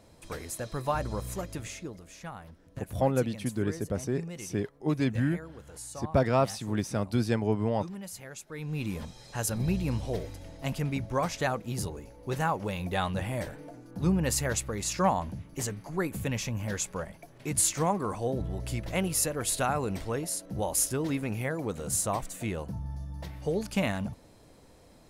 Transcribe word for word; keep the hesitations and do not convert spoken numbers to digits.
Pour prendre l'habitude de laisser passer, c'est au début, c'est pas grave si vous laissez un deuxième rebond entre. And can be brushed out easily without weighing down the hair. Luminous Hairspray Strong is a great finishing hairspray. Its stronger hold will keep any set or style in place while still leaving hair with a soft feel. Hold can